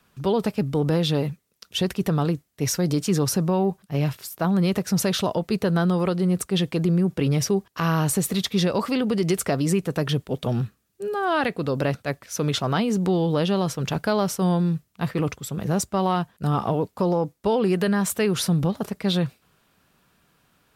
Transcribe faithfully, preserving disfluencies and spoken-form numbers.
Bolo také blbé, že všetky tam mali tie svoje deti so sebou a ja stále nie, tak som sa išla opýtať na novorodenecké, že kedy mi ju prinesú. A sestričky, že o chvíľu bude detská vizita, takže potom. No a reku dobre, tak som išla na izbu, ležela som, čakala som, na chvíľočku som aj zaspala. No a okolo pol jedenástej už som bola taká, že